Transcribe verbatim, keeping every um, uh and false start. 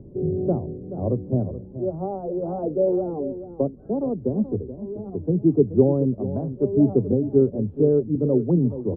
south, out of Canada. You're high, you're high, go around. But what audacity to think you could join a masterpiece of nature and share even a windstroke